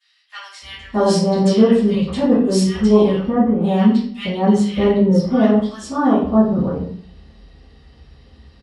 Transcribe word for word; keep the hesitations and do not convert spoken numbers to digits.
Alexander listened attentively to what was said to him, and, bending his head, smiled pleasantly.